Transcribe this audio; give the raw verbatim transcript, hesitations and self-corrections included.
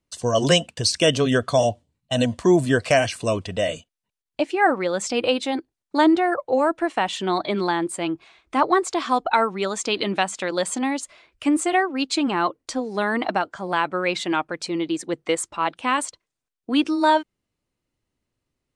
for a link to schedule your call and improve your cash flow today. If you're a real estate agent, lender, or professional in Lansing that wants to help our real estate investor listeners, consider reaching out to learn about collaboration opportunities with this podcast. We'd love